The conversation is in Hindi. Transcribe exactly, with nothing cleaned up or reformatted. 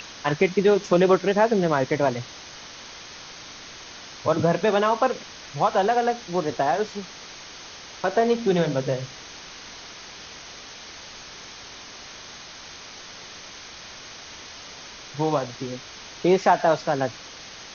मार्केट की जो छोले भटूरे खाए तुमने, मार्केट वाले, और घर पे बनाओ, पर बहुत अलग अलग वो रहता है उसमें, पता नहीं क्यों नहीं बन पाता है। वो बात भी है, टेस्ट आता है उसका अलग।